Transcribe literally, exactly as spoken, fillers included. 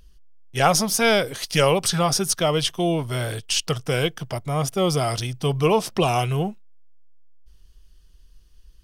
Já jsem se chtěl přihlásit s kávečkou ve čtvrtek, patnáctého září, to bylo v plánu,